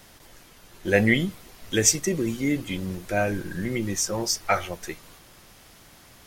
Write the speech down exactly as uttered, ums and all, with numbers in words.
La nuit, la cité brillait d'une pâle luminescence argentée.